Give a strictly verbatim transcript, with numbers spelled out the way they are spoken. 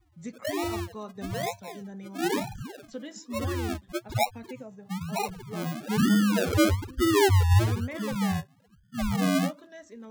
decree of God the Master in the name of Jesus. So this morning, as we partake of the, of the blood, remember that our brokenness in our